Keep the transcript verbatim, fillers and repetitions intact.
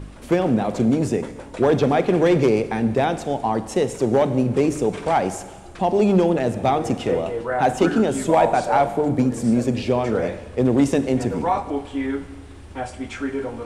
Film now to music, where Jamaican reggae and dancehall artist Rodney Basil Price, popularly known as Bounty Killer, has taken a swipe at Afrobeats music genre in a recent interview. The rock whoop cube has to be treated a little